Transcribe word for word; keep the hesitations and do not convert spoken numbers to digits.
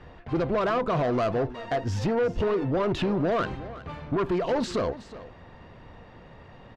with a blood alcohol level at zero point one two one. Murphy also